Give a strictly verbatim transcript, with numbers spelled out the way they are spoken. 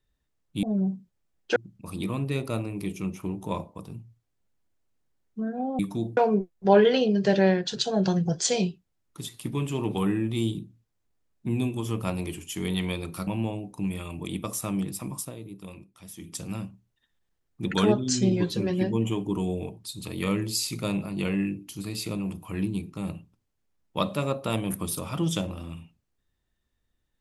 이, 음, 막 이런 데 가는 게 좀 좋을 것 같거든. 음, 미국, 좀 멀리 있는 데를 추천한다는 거지? 그치, 기본적으로 멀리 있는 곳을 가는 게 좋지. 왜냐면은 가만 먹으면 뭐 이 박 삼 일, 삼 박 사 일이든 갈 수 있잖아. 근데 멀리 있는 그렇지, 곳은 요즘에는. 기본적으로 진짜 열 시간, 한 열두, 세 시간 정도 걸리니까 왔다 갔다 하면 벌써 하루잖아.